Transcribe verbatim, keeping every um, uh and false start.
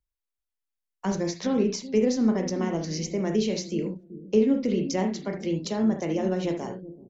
Els gastròlits, pedres emmagatzemades al sistema digestiu, eren utilitzats per trinxar el material vegetal.